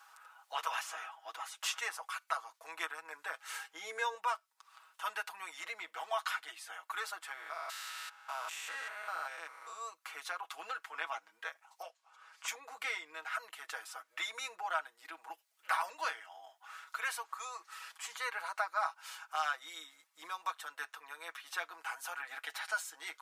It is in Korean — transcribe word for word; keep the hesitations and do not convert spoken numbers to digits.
얻어왔어요. 얻어왔어. 취재해서 갔다가 공개를 했는데 이명박 전 대통령 이름이 명확하게 있어요. 그래서 저희가 아, 그 계좌로 돈을 보내봤는데 어, 중국에 있는 한 계좌에서 리밍보라는 이름으로 나온 거예요. 그래서 그 취재를 하다가 아, 이 이명박 전 대통령의 비자금 단서를 이렇게 찾았으니